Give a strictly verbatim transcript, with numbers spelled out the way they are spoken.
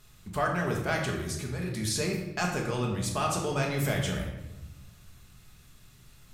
Partner with factories committed to safe, ethical, and responsible manufacturing.